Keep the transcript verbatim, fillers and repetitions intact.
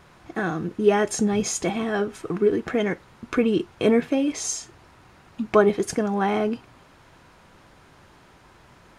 Um, yeah, it's nice to have a really pretty, pretty interface, but if it's gonna lag,